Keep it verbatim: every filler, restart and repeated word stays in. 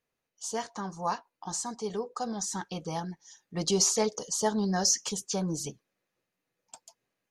Certains voient, en saint Élo comme en saint Éderne, le dieu celte Cernunnos christianisé.